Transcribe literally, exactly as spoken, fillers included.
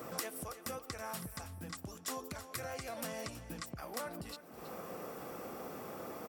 The photographer, puto kakra ya mei. I want this.